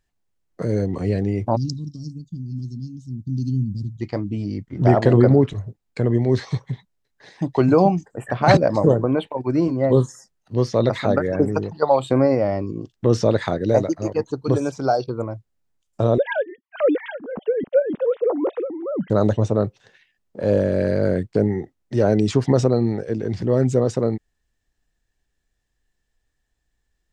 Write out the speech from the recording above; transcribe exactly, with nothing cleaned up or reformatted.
آم، يعني انا برضو عايز افهم، هم زمان مثلا لما كان بيجي لهم برد كان بي... بي- بيتعبوا كانوا كانوا بيموتوا، كانوا بيموتوا. كلهم استحالة، ما ما كناش موجودين يعني. بص بص عليك اصل حاجة البرد بالذات يعني. حاجة موسمية يعني. بص عليك حاجة، لا لا اكيد دي أنا- كانت لكل بص الناس اللي عايشة زمان. أنا كان عندك مثلا، آه كان يعني شوف مثلا الانفلونزا مثلا